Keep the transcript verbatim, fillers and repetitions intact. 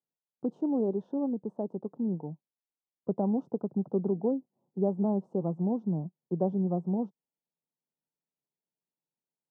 Почему я решила написать эту книгу? Потому что, как никто другой, я знаю все возможные и даже невозможные